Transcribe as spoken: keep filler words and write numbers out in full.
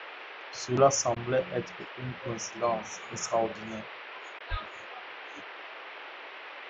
Cela semblait être une coïncidence extraordinaire.